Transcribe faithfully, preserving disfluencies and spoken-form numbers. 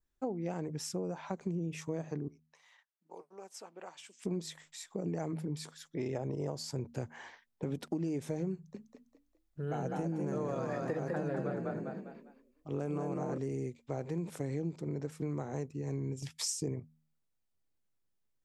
أوي يعني، بس هو ضحّكني شوية حلوين. باقول له: "واحد صاحبي راح أشوف فيلم سيكو سيكو." قال لي: "يا عم فيلم سيكو سيكو إيه؟ يعني إيه أصلًا أنت أنت بتقول إيه؟" فاهم؟ امم بعدين اللي هو احترم حالك بعدين بقى. الله ينور عليك. بعدين فهّمته إن ده فيلم عادي يعني نازل في السينما.